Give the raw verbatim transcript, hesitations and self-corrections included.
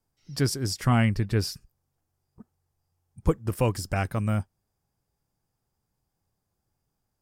just is trying to just put the focus back on the